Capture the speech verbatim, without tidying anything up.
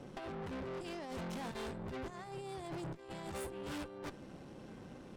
Here I come, I get everything I see.